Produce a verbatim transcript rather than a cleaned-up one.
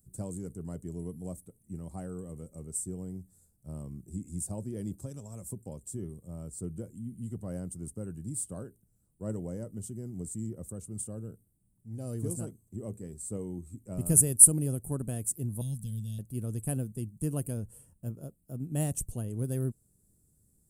tells you that there might be a little bit left, you know, higher of a, of a ceiling. Um, he, he's healthy, and he played a lot of football, too. Uh, so d- you, you could probably answer this better. Did he start right away at Michigan? Was he a freshman starter? No, he Feels was not. Like, he, okay, so... He, uh, because they had so many other quarterbacks involved there that, you know, they kind of, they did like a, a, a match play where they were